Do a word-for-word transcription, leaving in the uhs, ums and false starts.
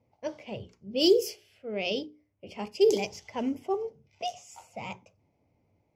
Okay, these three, Hitachi, let's come from this set.